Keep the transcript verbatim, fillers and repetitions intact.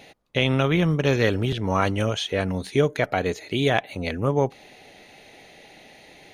En noviembre del mismo año se anunció que aparecería en el nuevo